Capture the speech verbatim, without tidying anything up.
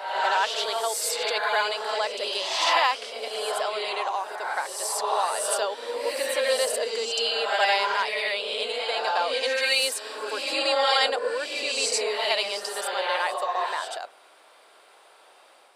It actually helps Jake Browning collect a game check if he is eliminated off the practice squad. So we'll consider this a good deed, but I am not hearing anything about injuries for Q B one or Q B two heading into this Monday Night Football matchup.